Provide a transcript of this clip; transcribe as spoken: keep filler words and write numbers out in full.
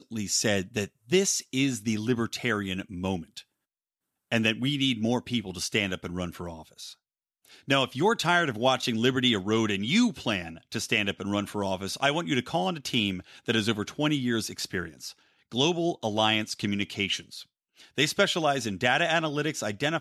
said that this is the libertarian moment and that we need more people to stand up and run for office. Now, if you're tired of watching liberty erode and you plan to stand up and run for office, I want you to call on a team that has over twenty years experience, Global Alliance Communications. They specialize in data analytics, identifying